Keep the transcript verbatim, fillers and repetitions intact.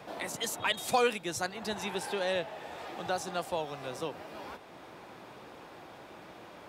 Es ist ein feuriges, ein intensives Duell. Und das in der Vorrunde. So.